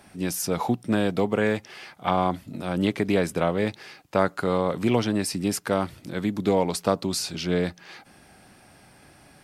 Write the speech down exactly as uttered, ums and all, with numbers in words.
dnes chutné, dobré a niekedy aj zdravé, tak vyloženie si dneska vybudovalo status, že